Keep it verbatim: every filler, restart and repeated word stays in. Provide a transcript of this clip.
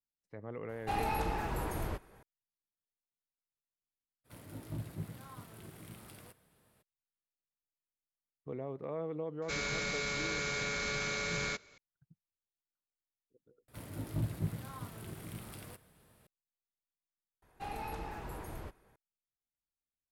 استعماله قليل جدا. فول اوت، اه اللي هو بيقعد يتنطط دي.